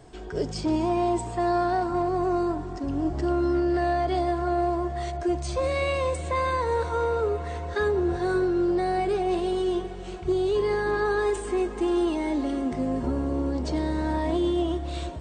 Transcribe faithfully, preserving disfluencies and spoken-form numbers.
कुछ ऐसा हो तुम तुम न रहो, कुछ ऐसा हो हम हम न रहे, ये रास्ते अलग हो जाए।